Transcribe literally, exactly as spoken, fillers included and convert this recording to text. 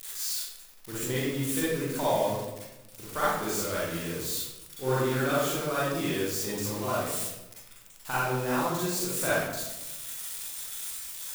which may be fitly called the practice of ideas, or the introduction of ideas into life, have an analogous effect